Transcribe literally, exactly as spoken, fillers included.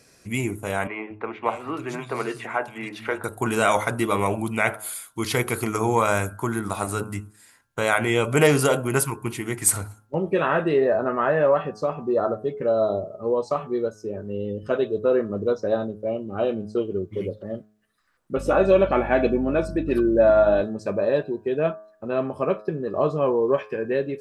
بيه. فيعني انت مش محظوظ ان انت ما لقيتش حد يشاركك كل ده، او حد يبقى موجود معاك ويشاركك اللي هو كل اللحظات دي. فيعني ربنا يرزقك بناس ما تكونش بيكي صح. ممكن عادي، انا معايا واحد صاحبي على فكره، هو صاحبي بس يعني خارج اطار المدرسه، يعني فاهم، معايا من صغري وكده فاهم. بس عايز اقول لك على حاجه بمناسبه ال- المسابقات وكده. انا لما خرجت من الازهر ورحت اعدادي